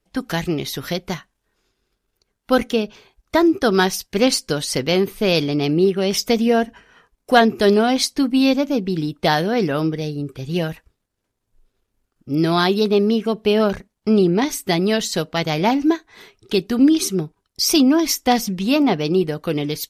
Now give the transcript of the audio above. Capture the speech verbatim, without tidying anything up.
tu carne sujeta. Porque tanto más presto se vence el enemigo exterior, cuanto no estuviere debilitado el hombre interior. No hay enemigo peor ni más dañoso para el alma que tú mismo, si no estás bien avenido con el Espíritu.